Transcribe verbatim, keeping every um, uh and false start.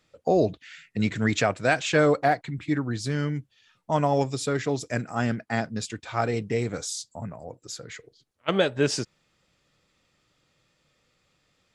old. And you can reach out to that show at Computer Resume on all of the socials. And I am at Mister Todd A. Davis on all of the socials. I'm at This Is